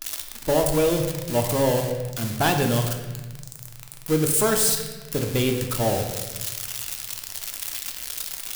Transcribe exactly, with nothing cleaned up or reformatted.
Bothwell, Loughor and Badenoch were the first that obeyed the call.